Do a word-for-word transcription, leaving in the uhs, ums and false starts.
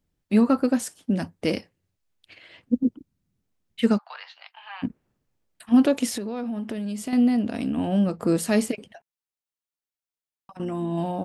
洋楽が好きになって、中学校ですね。うん。その時すごい本当ににせんねんだいの音楽最盛期だ。あの